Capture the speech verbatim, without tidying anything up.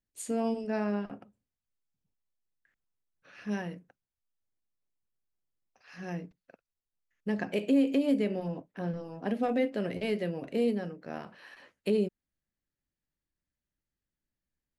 発音が、はい、はい。なんか、え、A、A でも、あの、アルファベットの A でも A なのか、A